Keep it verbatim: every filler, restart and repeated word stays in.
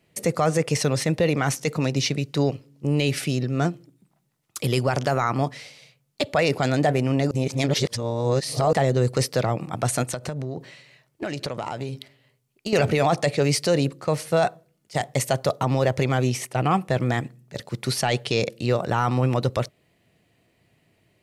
Queste cose che sono sempre rimaste, come dicevi tu, nei film e le guardavamo, e poi quando andavi in un negozio dove questo era abbastanza tabù non li trovavi. Io la prima volta che ho visto Ribkoff, cioè, è stato amore a prima vista, no? Per me, per cui tu sai che io la amo in modo particolare.